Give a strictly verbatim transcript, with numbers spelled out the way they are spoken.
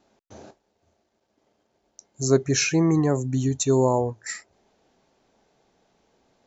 запиши меня в бьюти лаундж